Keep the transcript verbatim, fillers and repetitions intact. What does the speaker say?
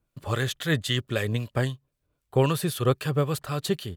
ଫରେଷ୍ଟ୍‌ରେ jeep lining ପାଇଁ କୌଣସି ସୁରକ୍ଷା ବ୍ୟବସ୍ଥା ଅଛି କି?